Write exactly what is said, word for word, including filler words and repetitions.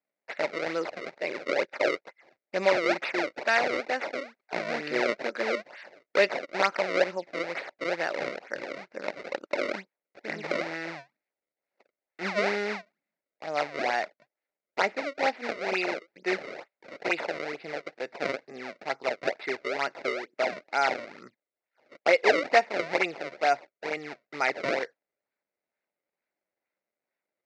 and all those kind of things. More tote, they're more retreat style vessels. Mm-hmm. So good. Which, knock on wood, hopefully we'll score that one for the rest of the bowl. Mm-hmm. Mm-hmm. I love that. I think definitely this station we can look at the tote and talk about that too if we want to, but um, it, it's definitely hitting some stuff in my port.